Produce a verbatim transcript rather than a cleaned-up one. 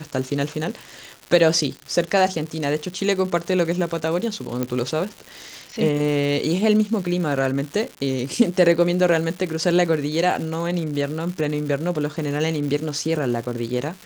hasta el final final. Pero sí, cerca de Argentina. De hecho, Chile comparte lo que es la Patagonia, supongo que tú lo sabes. Sí. Eh, y es el mismo clima realmente. Eh, te recomiendo realmente cruzar la cordillera, no en invierno, en pleno invierno. Por lo general en invierno cierran la cordillera.